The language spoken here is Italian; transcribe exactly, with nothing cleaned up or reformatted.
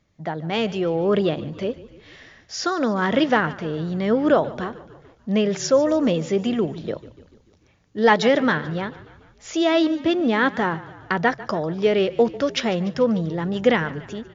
dal Medio Oriente, sono arrivate in Europa nel solo mese di luglio. La Germania si è impegnata ad accogliere ottocentomila migranti